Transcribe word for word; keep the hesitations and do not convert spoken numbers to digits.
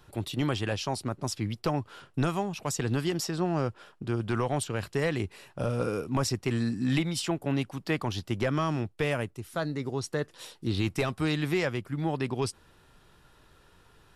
Continue, moi j'ai la chance maintenant, ça fait huit ans, neuf ans, je crois, c'est la neuvième saison de, de Laurent sur R T L. Et euh, moi, c'était l'émission qu'on écoutait quand j'étais gamin. Mon père était fan des grosses têtes et j'ai été un peu élevé avec l'humour des grosses têtes.